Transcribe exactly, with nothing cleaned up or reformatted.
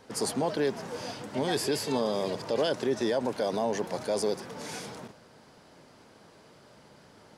Смотрит, ну, естественно, вторая, третья ярмарка, она уже показывает